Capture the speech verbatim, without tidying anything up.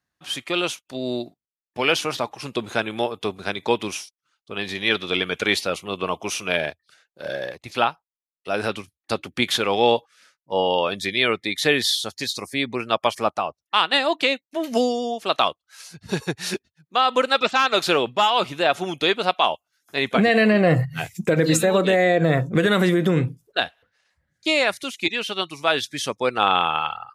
κιόλας που πολλές φορές θα ακούσουν το, μηχανικό, το μηχανικό τους, τον engineer, τον τελεμετρίστα, ας πούμε, θα τον ακούσουν ε, ε, τυφλά. Δηλαδή θα του, θα του πει, ξέρω εγώ, ο engineer ότι ξέρεις, σε αυτή τη στροφή μπορείς να πας flat out. Α, ναι, οκ, okay, βου, βου, flat out. Μα μπορεί να πεθάνω, ξέρω εγώ. Μπα, όχι, δε, αφού μου το είπε, θα πάω. Δεν υπάρχει. Ναι, ναι, ναι, ναι. ναι. Τον εμπιστεύονται, ναι. Δεν τον αμφισβητούν. Ναι. Και αυτούς κυρίως όταν τους βάζεις πίσω από ένα